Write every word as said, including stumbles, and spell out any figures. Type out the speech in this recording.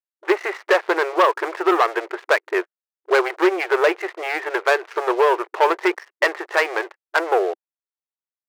This is Stefan and welcome to the London Perspective, where we bring you the latest news and events from the world of politics, entertainment, and more.